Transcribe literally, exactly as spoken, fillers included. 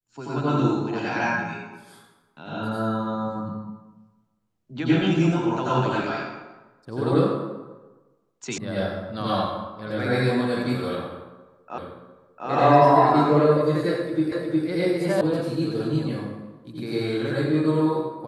fue cuando era grande. Ah, yo me inclino por Tao Pai Pai. ¿Seguro? Sí. Ya, no. El rey demonio Piccolo. Era este Ah, Piccolo, este, ese era chiquito, el niño. Y que el rey Piccolo,